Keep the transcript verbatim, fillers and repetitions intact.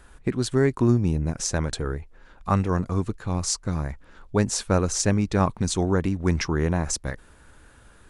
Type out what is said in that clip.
It was very gloomy in that cemetery, under an overcast sky, whence fell a semi-darkness already wintry in aspect.